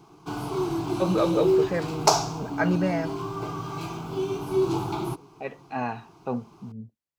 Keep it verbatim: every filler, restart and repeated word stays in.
Ông ông ông có xem anime không? Hay à, không, ừm.